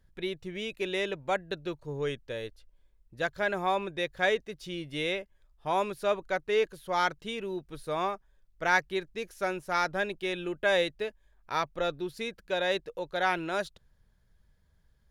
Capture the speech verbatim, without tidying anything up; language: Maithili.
पृथ्वीक लेल बड्ड दुख होइत अछि जखन हम देखैत छी जे हमसब कतेक स्वार्थी रूपसँ प्राकृतिक संसाधनकेँ लूटैत आ प्रदूषित करैत ओकरा नष्ट